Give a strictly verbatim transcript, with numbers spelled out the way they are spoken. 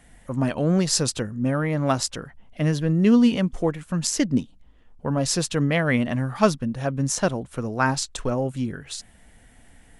of my only sister, Marion Lester, and has been newly imported from Sydney, where my sister Marion and her husband have been settled for the last twelve years.